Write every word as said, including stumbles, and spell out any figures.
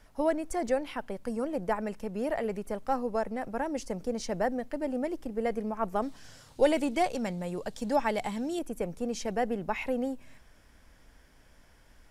هو نتاج حقيقي للدعم الكبير الذي تلقاه برامج تمكين الشباب من قبل ملك البلاد المعظم، والذي دائما ما يؤكد على أهمية تمكين الشباب البحريني